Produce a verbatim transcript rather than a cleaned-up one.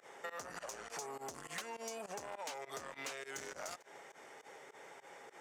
Prove you wrong, I made it out.